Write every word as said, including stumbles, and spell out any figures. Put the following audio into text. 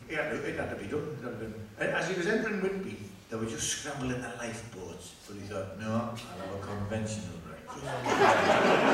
He had, it had to be done. It had to be. As he was entering Whitby, they were just scrambling their lifeboats. But he thought, no, I'll have a conventional breakfast.